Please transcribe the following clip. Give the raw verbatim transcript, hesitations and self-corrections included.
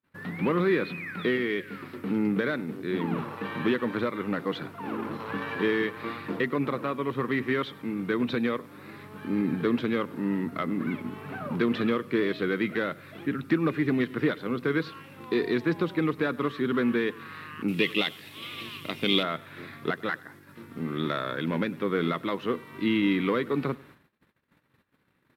Buenos días. Eh, verán, eh, voy a confesarles una cosa. Eh, he contratado los servicios de un señor, de un señor, de un señor que se dedica, tiene un oficio muy especial, ¿saben ustedes? Eh, es de estos que en los teatros sirven de, de clac, hacen la, la claca, la, el momento del aplauso, y lo he contratado.